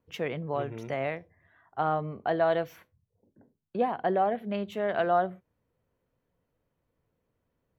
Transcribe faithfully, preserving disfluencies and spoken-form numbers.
involved mm-hmm. there. Um, a lot of, yeah, a lot of nature, a lot of